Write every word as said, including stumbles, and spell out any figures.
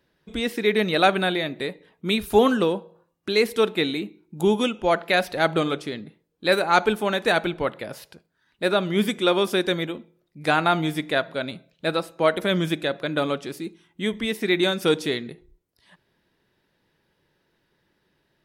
UPSC రేడియోని ఎలా వినాలి అంటే మీ ఫోన్లో ప్లే స్టోర్కి వెళ్ళి గూగుల్ పాడ్కాస్ట్ యాప్ డౌన్లోడ్ చేయండి, లేదా యాపిల్ ఫోన్ అయితే యాపిల్ పాడ్కాస్ట్, లేదా మ్యూజిక్ లవర్స్ అయితే మీరు గానా మ్యూజిక్ యాప్ కానీ లేదా స్పాటిఫై మ్యూజిక్ యాప్ కానీ డౌన్లోడ్ చేసి యూపీఎస్సీ రేడియో అని సెర్చ్ చేయండి.